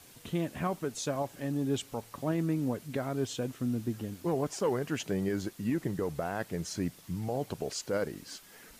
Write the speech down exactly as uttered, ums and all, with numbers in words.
can't help itself, and it is proclaiming what God has said from the beginning. Well, what's so interesting is you can go back and see multiple studies